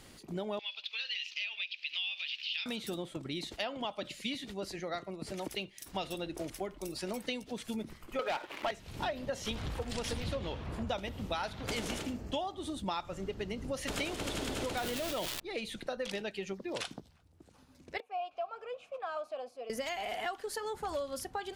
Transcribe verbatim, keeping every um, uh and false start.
não é o mapa de escolha deles. É uma equipe nova, a gente já mencionou sobre isso. É um mapa difícil de você jogar quando você não tem uma zona de conforto, quando você não tem o costume de jogar. Mas ainda assim, como você mencionou, fundamento básico existe em todos os mapas, independente se você tem o costume de jogar nele ou não. E é isso que tá devendo aqui o Jogo de Ouro. Perfeito, é uma grande final, senhoras e senhores. É, é o que o Celão falou, você pode